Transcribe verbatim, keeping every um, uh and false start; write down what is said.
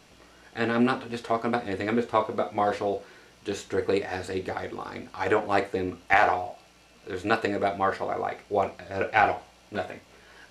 And I'm not just talking about anything. I'm just talking about Marshall just strictly as a guideline. I don't like them at all. There's nothing about Marshall I like what, at all. Nothing.